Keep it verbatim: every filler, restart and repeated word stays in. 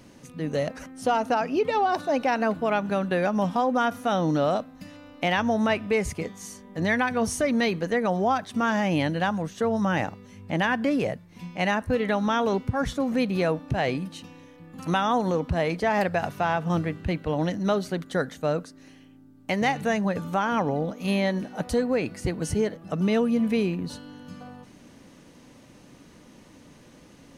do that. So I thought, you know, I think I know what I'm going to do. I'm going to hold my phone up, and I'm going to make biscuits. And they're not going to see me, but they're going to watch my hand, and I'm going to show them how. And I did. And I put it on my little personal video page, my own little page. I had about five hundred people on it, mostly church folks. And that thing went viral in uh, two weeks. It was hit a million views.